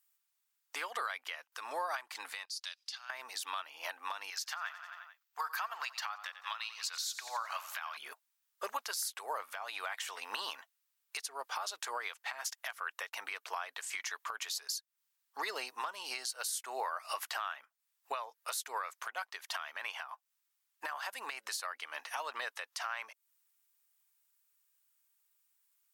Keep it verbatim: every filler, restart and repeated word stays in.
The older I get, the more I'm convinced that time is money and money is time. We're commonly taught that money is a store of value. But what does store of value actually mean? It's a repository of past effort that can be applied to future purchases. Really, money is a store of time. Well, a store of productive time, anyhow. Now, having made this argument, I'll admit that time